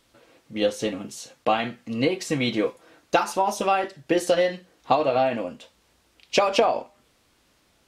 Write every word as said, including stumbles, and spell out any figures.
Wir sehen uns beim nächsten Video. Das war's soweit. Bis dahin, haut rein und ciao, ciao.